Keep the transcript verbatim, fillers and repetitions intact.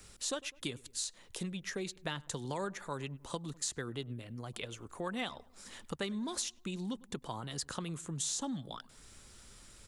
Such gifts can be traced back to large-hearted, public-spirited men like Ezra Cornell, but they must be looked upon as coming from someone.